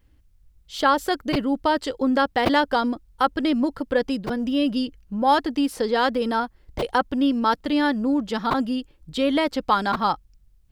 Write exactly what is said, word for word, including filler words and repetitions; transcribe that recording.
शासक दे रूपा च उं'दा पैह्‌ला कम्म अपने मुक्ख प्रतिद्वंद्वियें गी मौत दी स'जा देना ते अपनी मात्तरेआं नूरजहाँ गी जेलै च पाना हा।